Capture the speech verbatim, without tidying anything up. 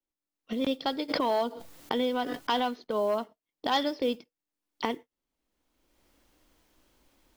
When he got the call and he went out of store, down the street, and